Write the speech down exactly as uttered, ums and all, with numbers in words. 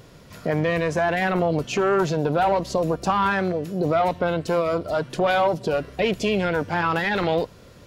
And then as that animal matures and develops over time, will develop into a, a twelve to eighteen hundred pound animal.